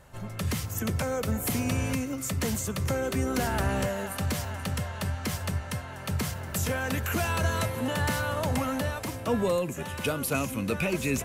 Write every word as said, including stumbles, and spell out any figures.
Through urban fields and suburban life, turn the crowd up now. We'll never... A world which jumps out from the pages